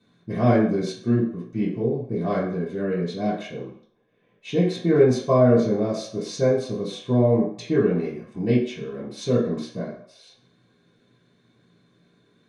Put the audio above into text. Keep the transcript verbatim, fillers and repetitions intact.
Behind this group of people, behind their various action, Shakespeare inspires in us the sense of a strong tyranny of nature and circumstance.